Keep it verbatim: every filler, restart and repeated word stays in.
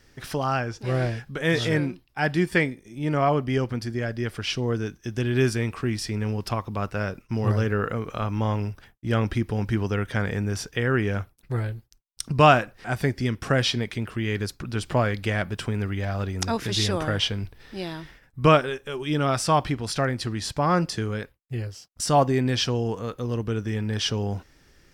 flies. Right. But, and, and I do think, you know, I would be open to the idea for sure that, that it is increasing, and we'll talk about that more right. later uh, among young people and people that are kind of in this area. Right. But I think the impression it can create is there's probably a gap between the reality and the, oh, for the sure. impression. Yeah. But, you know, I saw people starting to respond to it. Yes. Saw the initial, uh, a little bit of the initial